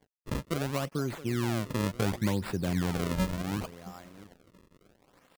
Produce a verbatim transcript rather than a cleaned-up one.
For the Vipers, we can replace most of them with a